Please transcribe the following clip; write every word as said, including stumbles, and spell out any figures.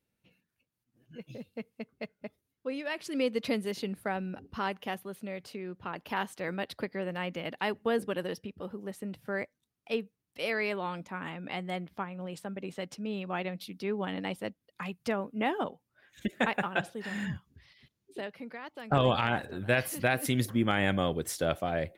Well, you actually made the transition from podcast listener to podcaster much quicker than I did. I was one of those people who listened for a very long time. And then finally somebody said to me, why don't you do one? And I said, I don't know. I honestly don't know. So congrats on. Oh, I, that's, that seems to be my M O with stuff. I,